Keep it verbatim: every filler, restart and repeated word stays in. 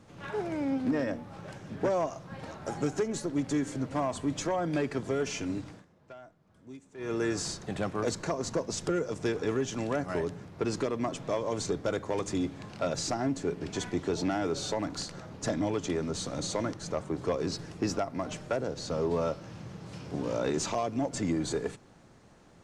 Yeah. Well, the things that we do from the past, we try and make a version that we feel is contemporary. It's got, it's got the spirit of the original record, right. but it's got a much, obviously, a better quality uh, sound to it. Just because now the Sonics technology and the uh, Sonic stuff we've got is is that much better. So uh, uh, it's hard not to use it. If